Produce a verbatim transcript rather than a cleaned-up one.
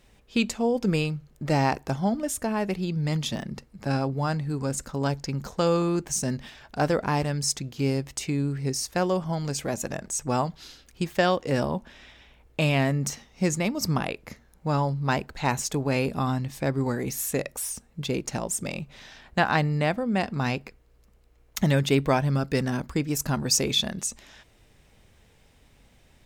He told me that the homeless guy that he mentioned, the one who was collecting clothes and other items to give to his fellow homeless residents, well, he fell ill, and his name was Mike. Well, Mike passed away on February sixth, Jay tells me. Now, I never met Mike. I know Jay brought him up in uh, previous conversations.